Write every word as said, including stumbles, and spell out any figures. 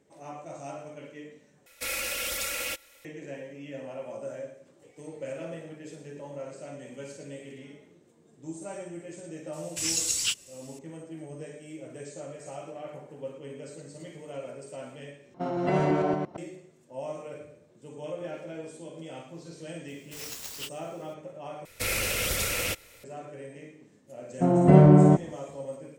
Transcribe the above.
आपका हाथ पकड़ के लेके जाएंगे, ये हमारा वादा है। तो पहला मैं इन्विटेशन देता हूँ राजस्थान में इन्वेस्ट करने के लिए। दूसरा इन्विटेशन देता हूँ जो मुख्यमंत्री महोदय की अध्यक्षता में सात और आठ अक्टूबर को इन्वेस्टमेंट समिट हो रहा है राजस्थान में, और जो गौरव यात्रा है उसको अपनी आंखों से स्वयं देखिए। तो सात और आठ इंतजार करेंगे। जय आपको आमंत्रित